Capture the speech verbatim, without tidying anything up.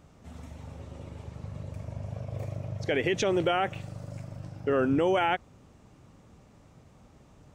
It's got a hitch on the back. There are no axles.